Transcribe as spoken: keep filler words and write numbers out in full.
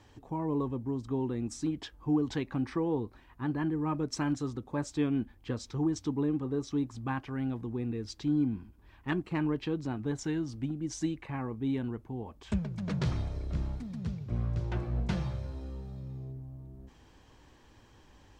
Quarrel over Bruce Golding's seat. Who will take control? And Andy Roberts answers the question, just who is to blame for this week's battering of the Windies team? I'm Ken Richards, and this is B B C Caribbean Report.